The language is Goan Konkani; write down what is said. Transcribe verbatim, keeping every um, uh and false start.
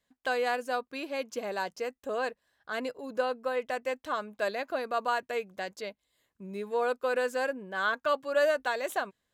तयार जावपी हे झेलाचे थर आनी उदक गळटा तें थांबतलें खंय बाबा आतां एकदांचें. निवळ करसर नाका पुरो जातालें सामकें.